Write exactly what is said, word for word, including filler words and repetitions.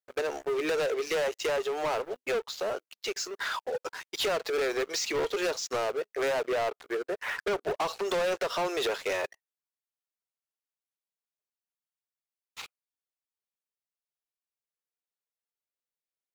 benim bu villada villaya ihtiyacım var mı? Yoksa gideceksin o iki artı bir evde mis gibi oturacaksın abi veya bir artı birde ve bu aklında o evde kalmayacak yani.